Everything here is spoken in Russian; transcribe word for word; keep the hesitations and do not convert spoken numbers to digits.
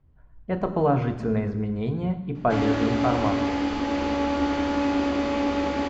Это положительные изменения и полезная информация.